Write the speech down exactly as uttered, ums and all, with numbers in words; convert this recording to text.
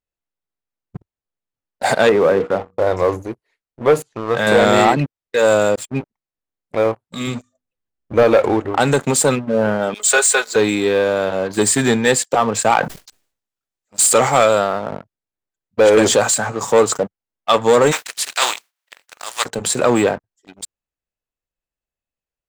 ايوه ايوه فاهم فاهم قصدي. بس بس آه يعني. عندك آه فيلم. اه. مم. لا لا قول قول. عندك مثلا آه، مسلسل زي آه زي سيد الناس بتاع عمرو سعد. الصراحة آه، مش كانش ب- أحسن حاجة خالص. كان أفوري تمثيل قوي. كان أفور تمثيل قوي يعني.